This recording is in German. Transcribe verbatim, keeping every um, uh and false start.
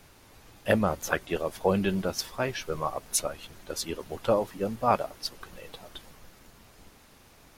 Emma zeigt ihrer Freundin das Freischwimmer-Abzeichen, das ihre Mutter auf ihren Badeanzug genäht hat.